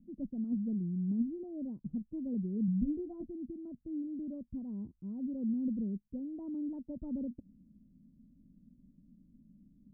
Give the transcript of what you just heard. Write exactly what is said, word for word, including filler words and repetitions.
ಆರ್ಥಿಕ ಸಮಾಜದಲ್ಲಿ ಮಹಿಳೆಯರ ಹಕ್ಕುಗಳಿಗೆ ಬಿಡಿಗಾಸಿನ ಕಿಮ್ಮತ್ತು ಇಲ್ದಿರೋ ಥರ ಆಗಿರೋದು ನೋಡಿದ್ರೆ ಕೆಂಡ ಮಂಡ್ಲ ಕೋಪ ಬರುತ್ತೆ.